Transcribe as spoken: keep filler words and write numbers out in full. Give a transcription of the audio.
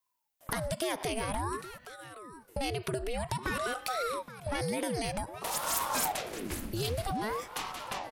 అందుకే అత్తయ్య గారు నేను ఇప్పుడు బ్యూటీ పార్లర్కి వెళ్ళడం లేదు. ఎందుకమ్మా?